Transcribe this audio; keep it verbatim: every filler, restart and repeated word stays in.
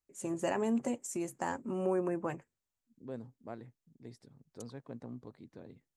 Sinceramente, sí está muy, muy bueno. Bueno, vale, listo. Entonces cuéntame un poquito ahí.